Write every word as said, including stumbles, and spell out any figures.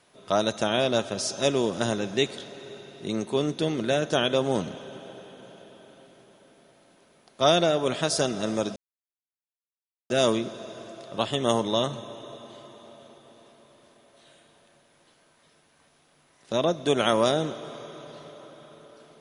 قال تعالى: فاسألوا أهل الذكر إن كنتم لا تعلمون. قال أبو الحسن المرداوي رحمه الله: فرد العوام